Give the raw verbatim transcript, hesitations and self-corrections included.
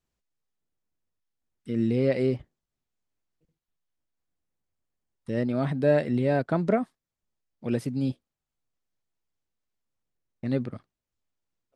اللي هي ايه؟ تاني واحدة اللي هي كامبرا ولا سيدني؟ كانبرا.